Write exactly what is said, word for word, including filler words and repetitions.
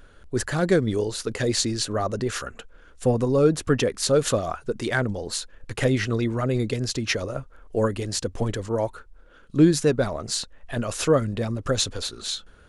With cargo mules, the case is rather different, for the loads project so far that the animals, occasionally running against each other or against a point of rock, lose their balance and are thrown down the precipices.